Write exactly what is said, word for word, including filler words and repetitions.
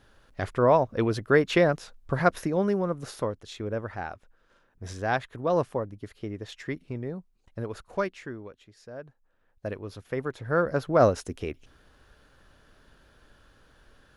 After all, it was a great chance, perhaps the only one of the sort that she would ever have. Missus Ashe could well afford to give Katy this treat, he knew, and it was quite true what she said, that it was a favor to her as well as to Katy.